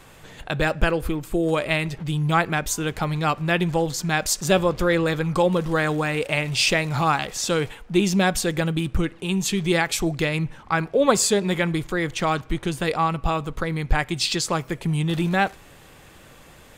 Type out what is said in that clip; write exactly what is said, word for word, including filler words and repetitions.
about Battlefield four and the night maps that are coming up, and that involves maps Zavod three eleven, Golmud Railway, and Shanghai. So these maps are going to be put into the actual game. I'm almost certain they're going to be free of charge because they aren't a part of the premium package, just like the community map.